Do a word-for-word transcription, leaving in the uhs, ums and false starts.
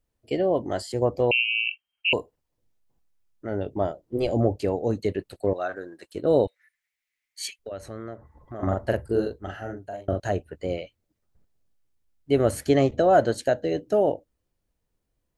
けど、まあ仕事を、なんだろうまあ、に重きを置いてるところがあるんだけど、シーコはそんな、まあ、全く、まあ、反対のタイプで、でも好きな人はどっちかというと、